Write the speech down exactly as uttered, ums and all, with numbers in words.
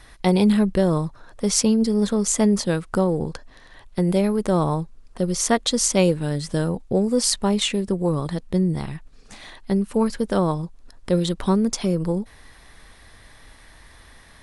and in her bill there seemed a little censer of gold, and therewithal there was such a savour as though all the spicery of the world had been there. And forthwithal there was upon the table